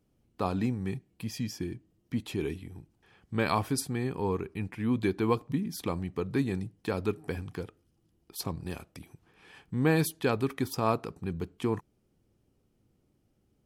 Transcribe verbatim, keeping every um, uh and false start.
تعلیم میں کسی سے پیچھے رہی ہوں۔ میں آفس میں اور انٹرویو دیتے وقت بھی اسلامی پردے یعنی چادر پہن کر سامنے آتی ہوں۔ میں اس چادر کے ساتھ اپنے بچوں